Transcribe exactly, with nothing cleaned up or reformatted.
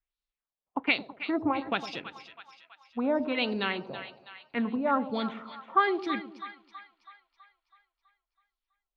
Okay, here's my question. We are getting nine gold, and we are one hundred